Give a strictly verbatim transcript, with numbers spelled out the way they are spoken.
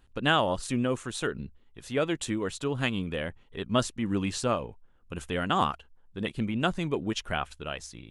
But now I'll soon know for certain. If the other two are still hanging there, it must be really so. But if they are not, then it can be nothing but witchcraft that I see.